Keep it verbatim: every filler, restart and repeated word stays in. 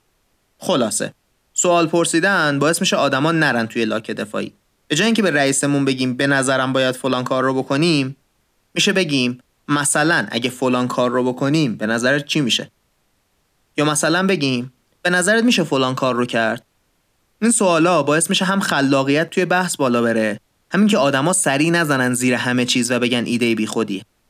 خلاصه سوال پرسیدن باعث میشه آدما نرن توی لاک دفاعی. به جای اینکه به رئیسمون بگیم به نظرم باید فلان کار رو بکنیم، میشه بگیم مثلا اگه فلان کار رو بکنیم به نظرت چی میشه؟ یا مثلا بگیم به نظرت میشه فلان کار رو کرد؟ این سوالا باعث میشه هم خلاقیت توی بحث بالا بره، همین که آدما سری نزنن زیر همه چیز و بگن ایده بی خودی.